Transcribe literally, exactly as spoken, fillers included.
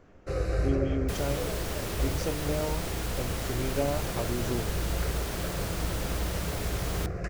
Liu Yu Chai, Vincent Leow, and Sumida Haruzo.